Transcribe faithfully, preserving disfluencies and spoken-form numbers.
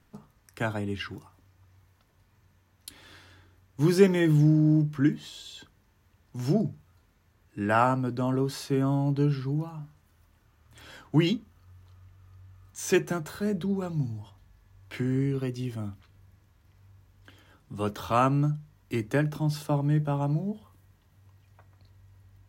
car elle échoua. Vous aimez-vous plus, vous, l'âme dans l'océan de joie? Oui, c'est un très doux amour, pur et divin. Votre âme est-elle transformée par amour?